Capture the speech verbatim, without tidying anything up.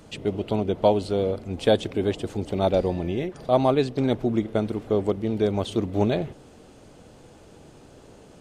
și pe butonul de pauză în ceea ce privește funcționarea României. Am ales binele public pentru că vorbim de măsuri bune.